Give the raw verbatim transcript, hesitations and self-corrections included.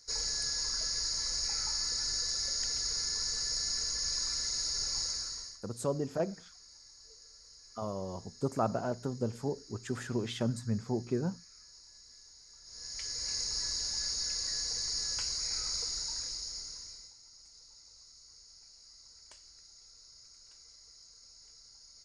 انت بتصلي الفجر؟ اه، وبتطلع بقى تفضل فوق وتشوف شروق الشمس من فوق كده.